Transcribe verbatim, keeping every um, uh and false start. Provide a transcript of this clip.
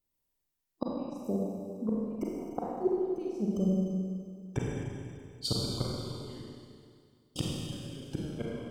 Ho visto, volete fare di siete? Tre, sono quattro.